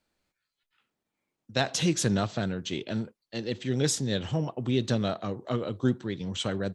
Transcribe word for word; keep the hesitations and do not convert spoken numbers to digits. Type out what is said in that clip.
that takes enough energy. And, and if you're listening at home, we had done a, a, a group reading. So I read